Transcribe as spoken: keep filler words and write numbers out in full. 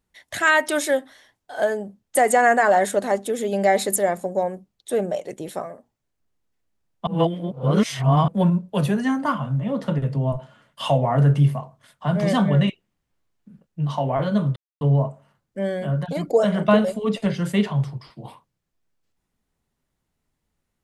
它就是，嗯、在加拿大来说，它就是应该是自然风光最美的地方了。啊，我我我的什么？我我觉得加拿大好像没有特别多好玩儿的地方，好像不像国内嗯嗯嗯好玩儿的那么多。呃，嗯，但是因为国但是班对。夫确实非常突出。